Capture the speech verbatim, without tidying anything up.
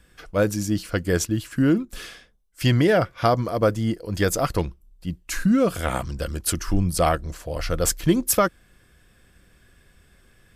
weil sie sich vergesslich fühlen. Vielmehr haben aber die, und jetzt Achtung, die Türrahmen damit zu tun, sagen Forscher. Das klingt zwar